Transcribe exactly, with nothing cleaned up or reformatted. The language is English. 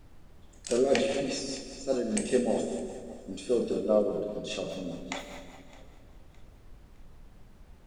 The large feast suddenly came off and filled the loud and shouting noise.